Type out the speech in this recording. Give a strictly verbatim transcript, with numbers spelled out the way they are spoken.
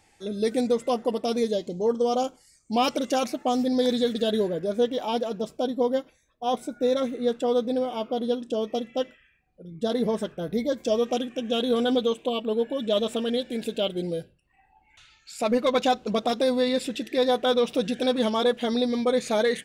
लेकिन दोस्तों आपको बता दिया जाए कि बोर्ड द्वारा मात्र चार से पाँच दिन में ये रिजल्ट जारी होगा। जैसे कि आज दस तारीख हो गया, आपसे तेरह या चौदह दिन में आपका रिजल्ट चौदह तारीख तक जारी हो सकता है। ठीक है, चौदह तारीख तक जारी होने में दोस्तों आप लोगों को ज़्यादा समय नहीं है, तीन से चार दिन में। सभी को बचा बताते हुए ये सूचित किया जाता है दोस्तों, जितने भी हमारे फैमिली मेम्बर है सारे